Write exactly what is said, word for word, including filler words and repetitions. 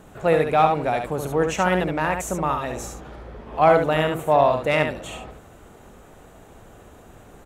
play the Goblin Guy because we're trying to maximize our landfall damage.